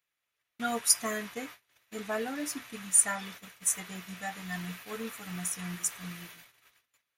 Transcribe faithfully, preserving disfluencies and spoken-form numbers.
No obstante, el valor es utilizable porque se deriva de la mejor información disponible.